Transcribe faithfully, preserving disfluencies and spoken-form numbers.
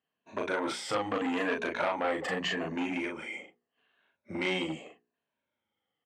But there was somebody in it that caught my attention immediately. Me.